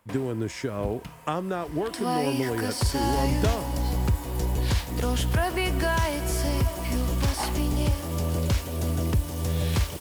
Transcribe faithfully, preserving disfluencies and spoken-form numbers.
doing the show. I'm not working normally at two. I'm done. Дрожь пробегает цепью по спине.